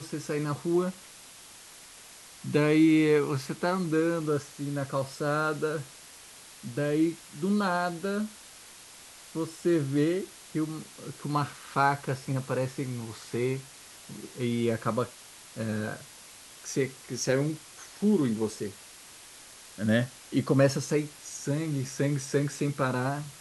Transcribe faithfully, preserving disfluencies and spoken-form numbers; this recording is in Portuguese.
você sair na rua, daí você tá andando assim na calçada, daí do nada você vê que, um, que uma faca assim aparece em você e acaba é, que, você, que sai um furo em você, né? E começa a sair sangue, sangue, sangue sem parar.